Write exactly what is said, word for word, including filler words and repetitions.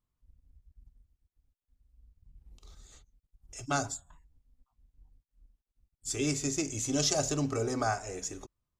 Es más, sí, sí, sí. Y si no llega a ser un problema eh, circunstancial,